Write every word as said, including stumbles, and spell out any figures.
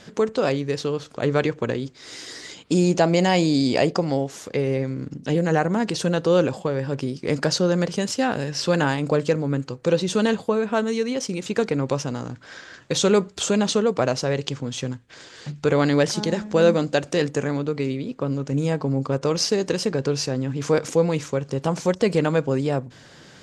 Puerto, hay de esos, hay varios por ahí. Y también hay, hay como, f- em, hay una alarma que suena todos los jueves aquí. En caso de emergencia, eh, suena en cualquier momento. Pero si suena el jueves al mediodía, significa que no pasa nada. Es solo, suena solo para saber que funciona. Pero bueno, igual si quieres puedo Ah, contarte el terremoto que viví cuando tenía como catorce trece catorce años. Y fue, fue muy fuerte, tan fuerte que no me podía